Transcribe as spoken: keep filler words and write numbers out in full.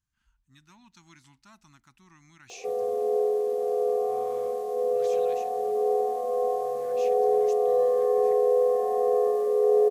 не дало того результата, на который мы рассчитывали. Мы рассчитывали, что